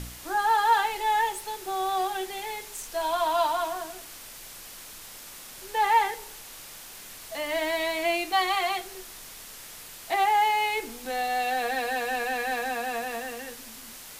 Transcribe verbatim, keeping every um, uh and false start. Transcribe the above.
bright as the morning star. Amen, amen, amen.